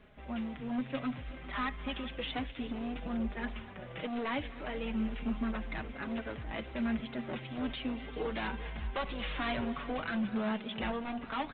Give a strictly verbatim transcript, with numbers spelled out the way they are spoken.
und womit wir uns tagtäglich beschäftigen. Und das in Live zu erleben, ist nochmal was ganz anderes, als wenn man sich das auf YouTube oder Spotify und Co. anhört. Ich glaube, man braucht